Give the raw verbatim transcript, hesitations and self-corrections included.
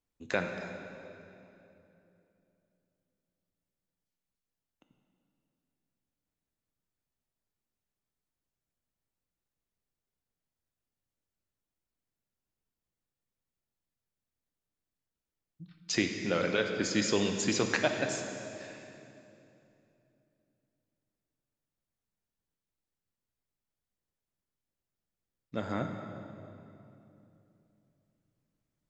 Me encanta. Sí, la verdad es que sí son, sí son caras. Ajá.